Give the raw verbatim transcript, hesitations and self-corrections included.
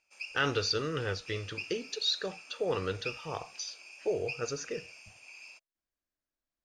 Anderson has been to eight Scott Tournament of Hearts, four as a skip.